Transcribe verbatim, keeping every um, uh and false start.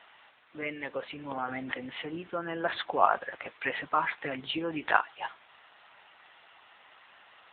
Venne così nuovamente inserito nella squadra che prese parte al Giro d'Italia.